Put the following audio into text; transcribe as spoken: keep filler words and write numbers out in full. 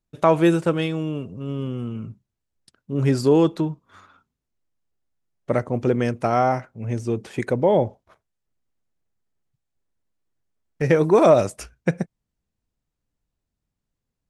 Talvez também um, um, um risoto para complementar. Um risoto fica bom? Eu gosto.